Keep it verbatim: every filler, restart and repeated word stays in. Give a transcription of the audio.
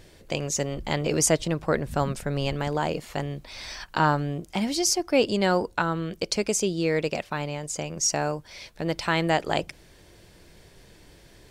things, and, and it was such an important film for me in my life, and um, and it was just so great. You know, um, it took us a year to get financing, so from the time that like